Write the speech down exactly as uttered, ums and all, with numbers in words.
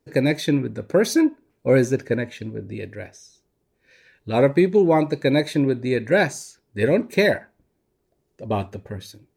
connection with the person, or is it connection with the address? A lot of people want the connection with the address. They don't care about the person.